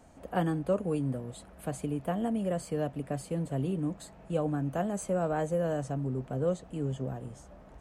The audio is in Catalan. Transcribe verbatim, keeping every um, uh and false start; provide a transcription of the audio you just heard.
en entorn Windows, facilitant la migració d'aplicacions a Linux i augmentant la seva base de desenvolupadors i usuaris.